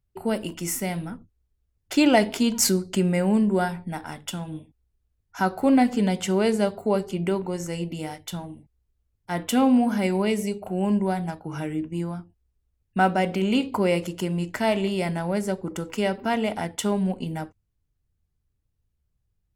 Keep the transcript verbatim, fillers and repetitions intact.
ilikuwa ikisema, kila kitu kimeundwa na atomu. Hakuna kinachoweza kuwa kidogo zaidi ya atomu. Atomu haiwezi kuundwa na kuharibiwa. Mabadiliko ya kikemikali yanaweza kutokea pale atomu inapo